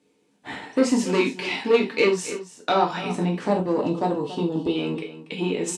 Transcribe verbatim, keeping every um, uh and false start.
This is Luke. Luke is, oh, he's an incredible, incredible human being. He is